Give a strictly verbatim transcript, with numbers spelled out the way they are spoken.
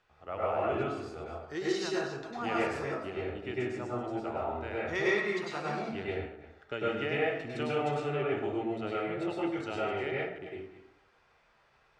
라고 알려줬었어요. A씨한테 통화했어요? 예, 이게 대상보고서 나오는데 배혜림 차장이? 예. 그러니까 이게 김정은 천일의 보도공장의 첫 번째 부장에게